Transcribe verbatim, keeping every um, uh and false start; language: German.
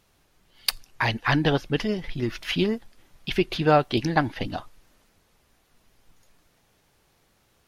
Ein anderes Mittel hilft viel effektiver gegen Langfinger.